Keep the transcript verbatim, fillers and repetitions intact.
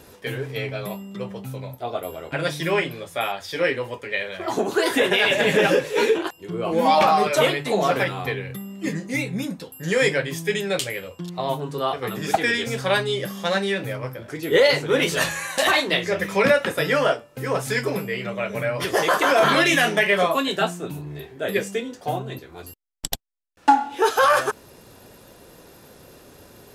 ってる映画のロボットの。わかるわかる。あれのヒロインのさ白いロボットがやるのよ。覚えてねえ。うわうわめっちゃ入ってる。えミント。匂いがリステリンなんだけど。あ本当だ。リステリン鼻に鼻に入れるのやばくない？え無理じゃん。入んないじゃん。だってこれだってさ要は要は吸い込むんでいいのかなこれを。結局無理なんだけど。ここに出すもんね。だからリステリンと変わんないじゃんマジで。